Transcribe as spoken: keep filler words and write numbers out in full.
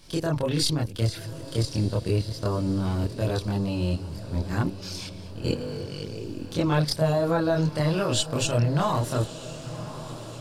Και ήταν πολύ σημαντικές οι κινητοποιήσεις των περασμένη χρονιά. Και μάλιστα έβαλαν τέλος προσωρινό, θα